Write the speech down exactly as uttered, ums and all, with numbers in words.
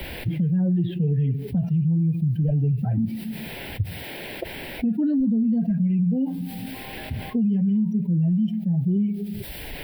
agradable sobre el patrimonio cultural del país. Recuerdo cuando vine a Tacuarembó, obviamente con la lista de